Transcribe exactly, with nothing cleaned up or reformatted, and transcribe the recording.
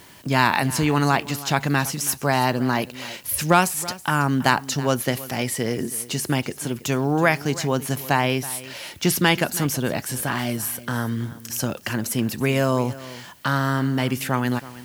Yeah, and so you want to like just chuck a massive spread and like thrust um, that towards their faces. Just make it sort of directly towards the face. Just make up some sort of exercise um, so it kind of seems real. Um, maybe throw in like